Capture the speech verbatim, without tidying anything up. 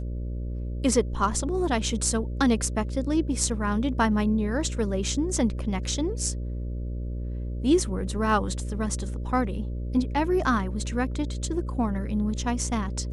Is it possible that I should so unexpectedly be surrounded by my nearest relations and connections? These words roused the rest of the party, and every eye was directed to the corner in which I sat.